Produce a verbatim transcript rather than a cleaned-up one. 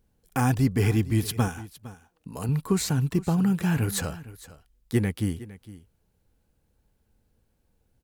आँधी बेहरी बीचमा मनको शान्ति पाउन गाह्रो छ, किनकि